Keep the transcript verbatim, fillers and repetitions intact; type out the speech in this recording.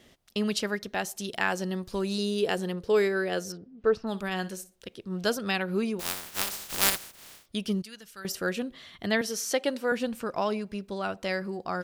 in whichever capacity, as an employee, as an employer, as a personal brand, as, like, it doesn't matter who you are. You can do the first version. And there's a second version for all you people out there who are